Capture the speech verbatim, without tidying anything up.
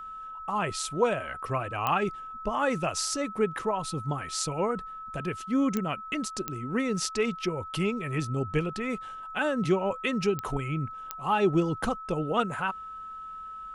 "I swear," cried I, "by the sacred cross of my sword, that if you do not instantly reinstate your king and his nobility, and your injured queen, I will cut the one half